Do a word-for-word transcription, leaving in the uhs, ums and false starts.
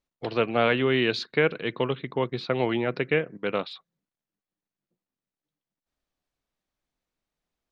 Ordenagailuei esker ekologikoak izango ginateke, beraz.